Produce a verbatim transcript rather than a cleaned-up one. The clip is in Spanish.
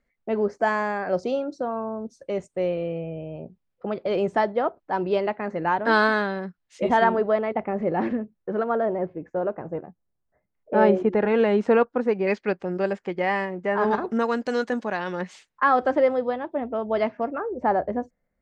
Me gusta Los Simpsons, este, como eh, Inside Job, también la cancelaron. Ah, sí, Esa era muy sí. buena y la cancelaron. Eso es lo malo de Netflix, todo lo cancelan. Ay, Eh, sí, terrible. Y solo por seguir explotando a las que ya, ya no, ajá. no aguantan una temporada más. Ah, otra serie muy buena, por ejemplo, BoJack Horseman. O sea, la- esas